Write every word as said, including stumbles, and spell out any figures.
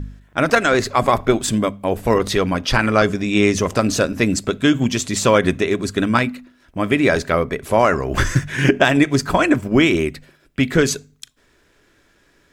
And I don't know if I've built some authority on my channel over the years, or I've done certain things, but Google just decided that it was going to make my videos go a bit viral. And it was kind of weird because